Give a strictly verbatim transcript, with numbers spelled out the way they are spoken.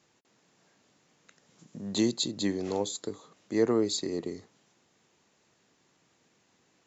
дети девяностых первые серии